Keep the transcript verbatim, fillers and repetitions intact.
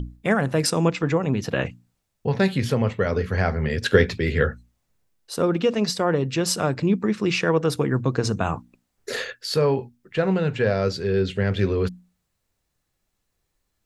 Aaron, thanks so much for joining me today. Well, thank you so much, Bradley, for having me. It's great to be here. So to get things started, just uh, can you briefly share with us what your book is about? So Gentlemen of Jazz is Ramsey Lewis.